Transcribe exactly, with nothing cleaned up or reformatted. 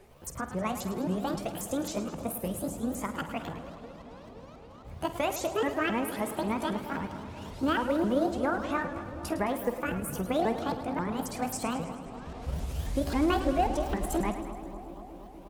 Its popularity moved to extinction at the species in South Africa. The first shipment of rhinos has been identified. Now we need your help to raise the funds to relocate the rhinos to Australia. You can make a real difference to make